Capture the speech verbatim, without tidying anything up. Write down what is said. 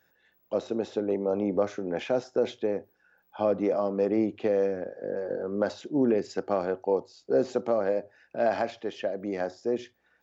قاسم سلیمانی باشون نشست داشته، هادی عامری که مسئول سپاه قدس سپاه هشت شعبی هستش